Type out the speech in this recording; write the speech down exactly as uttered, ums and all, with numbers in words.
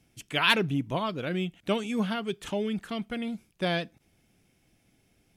He's got to be bothered. I mean, don't you have a towing company that